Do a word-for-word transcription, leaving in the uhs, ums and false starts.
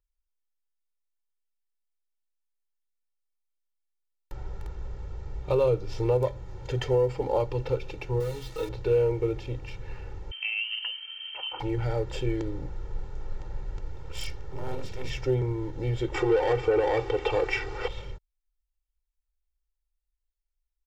Hello, this is another tutorial from iPodTouch Tutorials, and today I'm going to teach you how to stream music from your iPhone or iPodTouch.